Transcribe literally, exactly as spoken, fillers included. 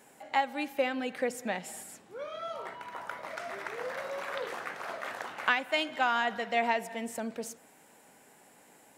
Every family Christmas. I thank God that there has been some perspective